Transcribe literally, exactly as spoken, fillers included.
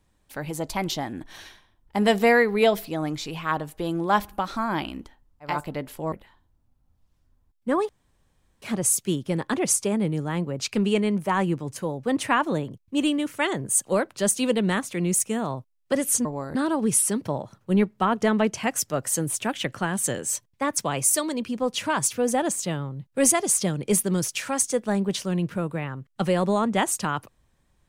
for his attention, and the very real feeling she had of being left behind, I rocketed forward. Knowing how to speak and understand a new language can be an invaluable tool when traveling, meeting new friends, or just even to master a new skill. But it's not always simple when you're bogged down by textbooks and structured classes. That's why so many people trust Rosetta Stone. Rosetta Stone is the most trusted language learning program, available on desktop